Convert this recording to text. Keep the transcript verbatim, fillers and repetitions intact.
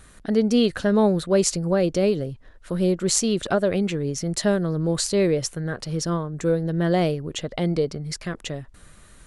And indeed Clement was wasting away daily, for he had received other injuries, internal and more serious than that to his arm, during the melee which had ended in his capture.